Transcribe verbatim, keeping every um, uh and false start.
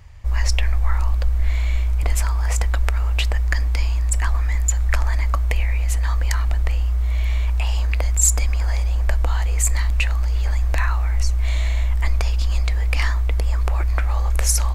Western world. It is a holistic approach that contains elements of clinical theories and homeopathy, aimed at stimulating the body's natural healing powers and taking into account the important role of the soul